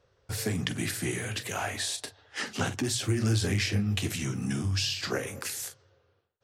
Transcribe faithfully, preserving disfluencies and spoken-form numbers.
A thing to be feared, Geist. Let this realization give you new strength.